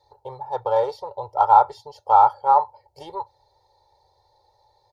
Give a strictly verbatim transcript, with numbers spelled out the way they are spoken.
im hebräischen und arabischen Sprachraum blieben